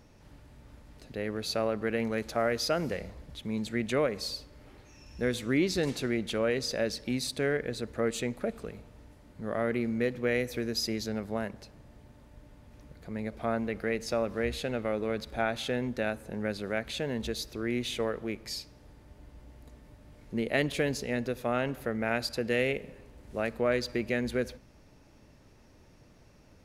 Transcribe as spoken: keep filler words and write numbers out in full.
Today we're celebrating Laetare Sunday, which means rejoice. There's reason to rejoice as Easter is approaching quickly. We're already midway through the season of Lent. We're coming upon the great celebration of our Lord's Passion, death, and resurrection in just three short weeks. And the entrance antiphon for Mass today likewise begins with